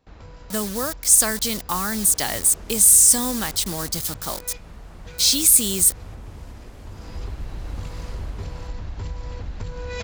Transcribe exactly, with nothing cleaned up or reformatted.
The work Sergeant Arns does is so much more difficult. She sees